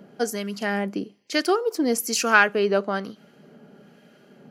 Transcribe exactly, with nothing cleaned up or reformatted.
باز نمی کردی؟ چطور میتونستی شوهر پیدا کنی؟